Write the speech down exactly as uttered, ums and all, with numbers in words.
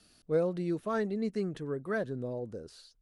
Well, do you find anything to regret in all this?